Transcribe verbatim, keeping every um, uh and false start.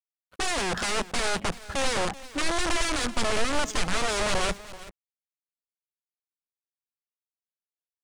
ถ้าหลังเขาไปกับเพื่อนไม่ไม่ได้นะแต่ไม่ใช่ว่าน้อง